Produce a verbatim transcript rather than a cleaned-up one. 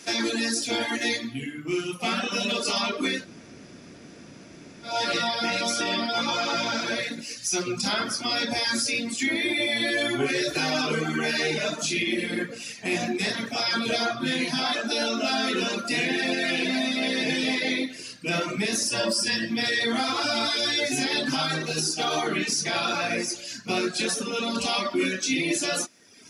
Table is turning. You will find a little talk with. It makes it right. Sometimes my past seems drear without a ray of cheer. And then cloud up may hide the light of day. The mist of sin may rise and hide the starry skies. But just a little talk with Jesus.